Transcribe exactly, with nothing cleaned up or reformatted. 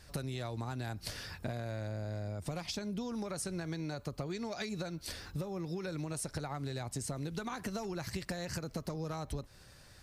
الوطنية ومعنا فرح شندول مراسلنا من تطاوين، وأيضا ذو الغولة المنسق العام للاعتصام. نبدأ معك ذو الحقيقة آخر التطورات و...